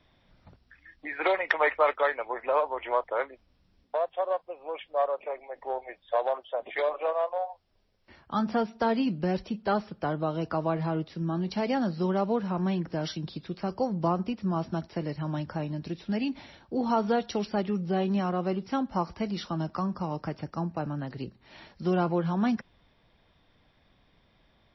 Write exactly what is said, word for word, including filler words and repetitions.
Իզրոն ինքը մեկնարկային է, ոչ լավ է, ոչ վատ է, էլի։ Բացառապես ոչ մի առաջարկում կողմից հավանության չի արժանանում։ Անցած տարի Բերդի տասը տարվա ղեկավար Հարություն Մանուչարյանը զորավոր համայնք դաշինքի ցուցակով բանտից մասնակցել էր համայնքային ընտրություններին ու հազար չորս հարյուր ձայնի առավելությամբ հաղթել իշխանական քաղաքացիական պայմանագրին։ Զորավոր համայնք